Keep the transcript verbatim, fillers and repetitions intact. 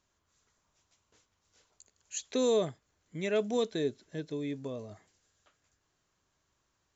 что не работает это уебало